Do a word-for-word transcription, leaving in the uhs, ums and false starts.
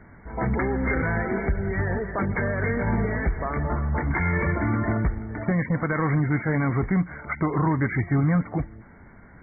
Сённяшняе падарожжа незвычайна ўжо тым, што робячыся ў Менску,